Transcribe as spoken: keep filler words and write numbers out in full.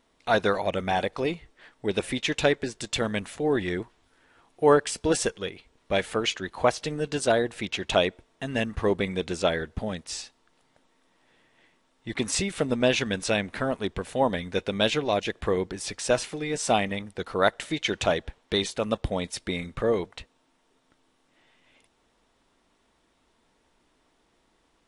either automatically, where the feature type is determined for you, or explicitly, by first requesting the desired feature type and then probing the desired points. You can see from the measurements I am currently performing that the Measure Logic probe is successfully assigning the correct feature type based on the points being probed.